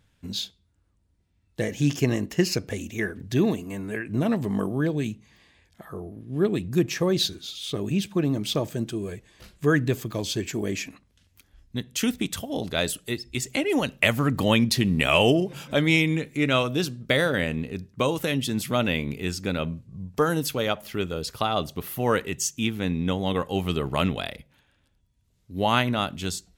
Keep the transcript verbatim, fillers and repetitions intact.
that he can anticipate here doing, and none of them are really are really good choices. So he's putting himself into a very difficult situation. Now, truth be told, guys, is, is anyone ever going to know? I mean, you know, this Baron, it, both engines running, is going to burn its way up through those clouds before it's even no longer over the runway. Why not just